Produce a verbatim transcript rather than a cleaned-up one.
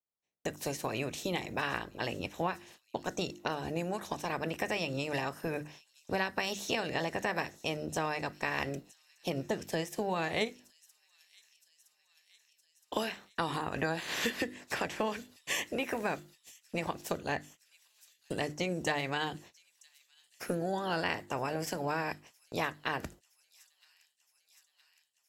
ตึกสวยๆอยู่ที่ไหนบ้างอะไรอย่างเงี้ยเพราะว่าปกติเอ่อในมูดของสถาปนิกก็จะอย่างงี้อยู่แล้วคือเวลาไปเที่ยวหรืออะไรก็จะแบบเอนจอยกับการเห็นตึกสวยๆโอ๊ยเอาหาวด้วยขอโทษนี่คือแบบมีความสดและและจริงใจมากคือง่วงแล้วแหละแต่ว่ารู้สึกว่าอยากอัด